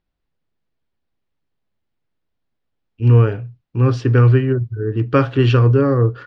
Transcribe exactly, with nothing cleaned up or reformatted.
Ouais, non, c'est merveilleux. Euh, Les parcs, les jardins,